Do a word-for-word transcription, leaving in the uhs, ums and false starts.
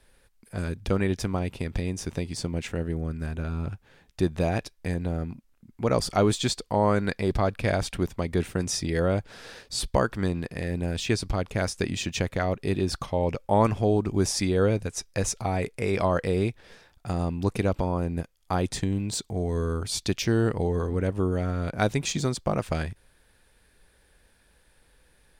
uh, donated to my campaign. So thank you so much for everyone that uh, did that. And um, what else? I was just on a podcast with my good friend Sierra Sparkman, and uh, she has a podcast that you should check out. It is called On Hold with Sierra. That's S I A R A. Um, look it up on iTunes or Stitcher or whatever. Uh, I think she's on Spotify.